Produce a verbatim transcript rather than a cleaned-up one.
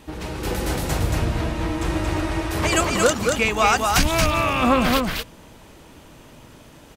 Hey, don't look, K-Watch.